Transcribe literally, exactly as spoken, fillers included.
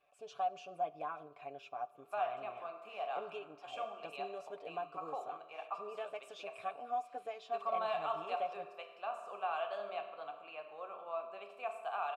Sie schreiben schon seit Jahren keine schwarzen Zahlen mehr. Im Gegenteil, das Minus wird immer größer. Die Niedersächsische Krankenhausgesellschaft N K G rechnet...